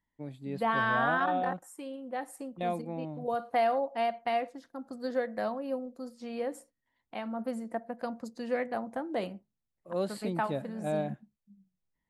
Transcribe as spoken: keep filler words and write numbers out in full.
uns dias por Dá, dá lá? sim, dá sim. Tem Inclusive, algum. o hotel é perto de Campos do Jordão e um dos dias é uma visita para Campos do Jordão também. Ô, Aproveitar o Cíntia, friozinho. é.